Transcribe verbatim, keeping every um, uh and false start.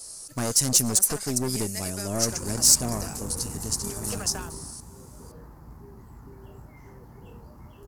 My attention was quickly riveted by a large red star close to the distant horizon.